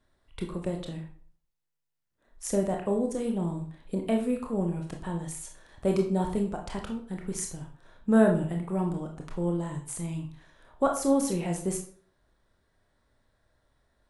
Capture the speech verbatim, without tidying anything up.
to Corvetto, so that all day long, in every corner of the palace, they did nothing but tattle and whisper, murmur and grumble at the poor lad, saying, "What sorcery has this